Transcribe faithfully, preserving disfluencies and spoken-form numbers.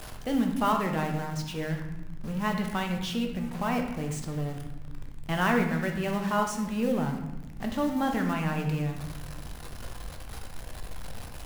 Then when Father died last year, we had to find a cheap and quiet place to live. And I remembered the yellow house in Beulah and told Mother my idea.